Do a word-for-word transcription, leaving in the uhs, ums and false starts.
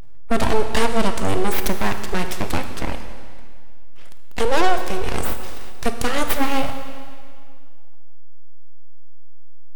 would inevitably misdirect my trajectory. Another thing is that God's way